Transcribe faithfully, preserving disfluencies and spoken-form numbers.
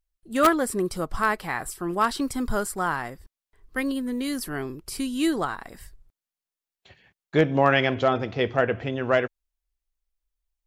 You're listening to a podcast from Washington Post Live, bringing the newsroom to you live. Good morning. I'm Jonathan Capehart, opinion writer